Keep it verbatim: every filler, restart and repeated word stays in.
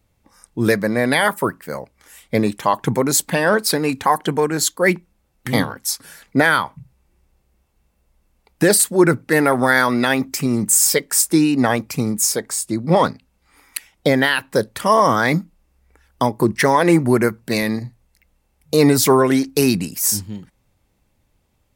living in Africville. And he talked about his parents and he talked about his great-parents. Mm. Now, this would have been around nineteen sixty, nineteen sixty-one. And at the time, Uncle Johnny would have been in his early eighties. Mm-hmm.